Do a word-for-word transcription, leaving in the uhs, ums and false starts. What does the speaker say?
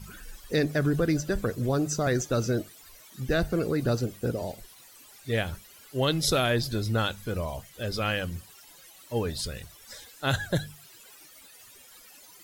And everybody's different. One size doesn't, definitely doesn't fit all. Yeah. One size does not fit all, as I am always saying. Uh,